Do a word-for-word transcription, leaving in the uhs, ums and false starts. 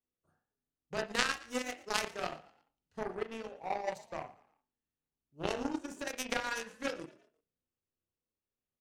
but not yet like a perennial all-star. Well, who's the second guy in Philly?